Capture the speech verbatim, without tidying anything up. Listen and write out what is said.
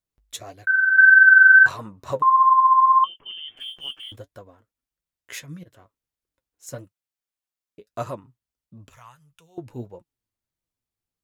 चालक, अहं भव दत्तवान्, क्षम्यताम्। सन् अहं भ्रान्तोऽभूवम्।